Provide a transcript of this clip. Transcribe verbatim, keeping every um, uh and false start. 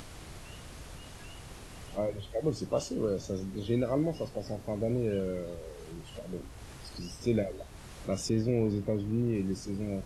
Ouais, le Super Bowl c'est passé, ouais. Ça, généralement, ça se passe en fin d'année, euh, le Super Bowl. Parce que c'est la, la, la saison aux États-Unis et les saisons